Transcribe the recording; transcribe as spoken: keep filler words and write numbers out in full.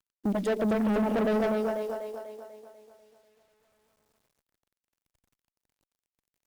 Budget बढ़ाना पड़ेगा।